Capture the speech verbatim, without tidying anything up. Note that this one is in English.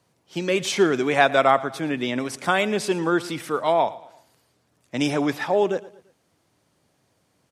He made sure that we had that opportunity, and it was kindness and mercy for all. And he had withheld it